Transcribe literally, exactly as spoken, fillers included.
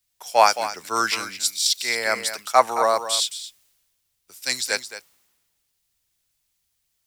caught in the diversions, the scams, the cover-ups, the things that